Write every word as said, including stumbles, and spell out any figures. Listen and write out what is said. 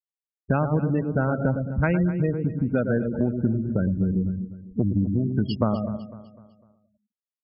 Da wurde mir klar, dass kein Käfig dieser Welt groß genug sein würde, um die Wut des Schwarzes